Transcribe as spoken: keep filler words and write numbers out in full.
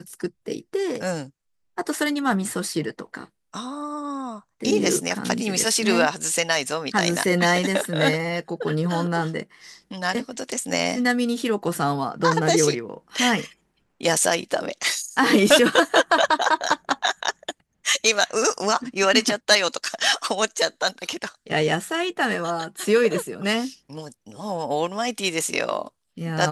作っていて、うん。あとそれにまあ味噌汁とかっああ、ていいですね。やっぱう感りじ味噌汁はですね。外せないぞ、みたい外な。せないですね。ここ日本なんで。なるえ、ほどですちね。なみにひろこさんはどんな料理私、をはい。野菜炒め。あ、一緒。今、う、うわ、言われちゃったよとか思っちゃったんだけど。いや、野菜炒めは強いですよね。もう、もう、オールマイティーですよ。いやだっ